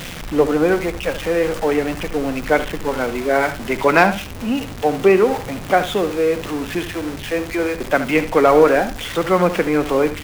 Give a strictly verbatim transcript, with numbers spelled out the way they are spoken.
Lo primero que hay que hacer es obviamente comunicarse con la brigada de CONAS, y bombero, en caso de producirse un incendio, también colabora. Nosotros hemos tenido todo